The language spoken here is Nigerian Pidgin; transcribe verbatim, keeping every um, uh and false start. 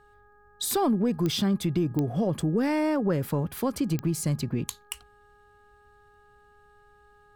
Sun wey go shine today go hot well well for forty degrees centigrade.